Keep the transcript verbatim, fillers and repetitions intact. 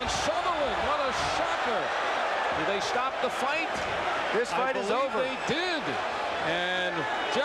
Sutherland, what a shocker. Did they stop the fight? This fight is over. They did. And